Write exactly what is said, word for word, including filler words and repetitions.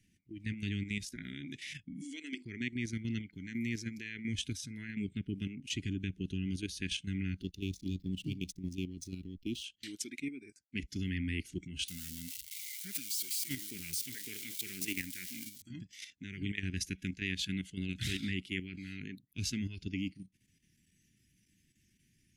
úgy nem nagyon néztem. Van, amikor megnézem, van, amikor nem nézem, de most azt hiszem, a elmúlt napokban sikerült bepótolnom az összes nem látott részt, illetve most megnéztem az évadzárót is. Nyolcadik évadét? Még tudom én, melyik fut mostanában. Hát az akkor az, akkor, akkor az, igen, tehát nára úgy elvesztettem teljesen a fonalat, hogy melyik évadnál. Azt hiszem a hatodikig